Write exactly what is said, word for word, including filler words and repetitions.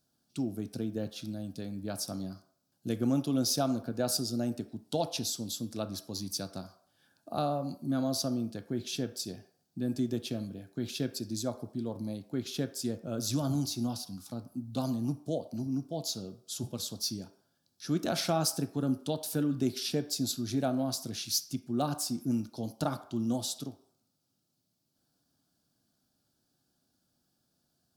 Tu vei trăi de aici înainte în viața mea. Legământul înseamnă că de astăzi înainte, cu tot ce sunt, sunt la dispoziția ta. A, mi-am adus aminte, cu excepție de întâi decembrie, cu excepție de ziua copiilor mei, cu excepție ziua anunții noastre. Doamne, nu pot, nu, nu pot să supăr soția. Și uite așa strecurăm tot felul de excepții în slujirea noastră și stipulații în contractul nostru.